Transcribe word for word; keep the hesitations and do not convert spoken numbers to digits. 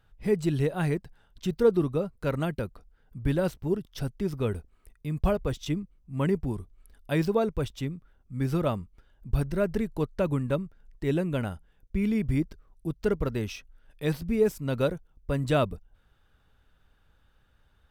हे जिल्हे आहेत चित्रदुर्ग कर्नाटक, बिलासपूर छत्तीसगढ, इम्फाळ पश्चिम मणिपूर, ऐजवाल पश्चिम मिझोराम, भद्राद्री कोत्तागुंडम तेलंगणा, पीलीभीत उत्तर प्रदेश, एसबीएस नगर पंजाब.